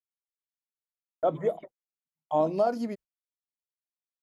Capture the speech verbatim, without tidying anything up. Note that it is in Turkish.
Ya, bir anlar gibi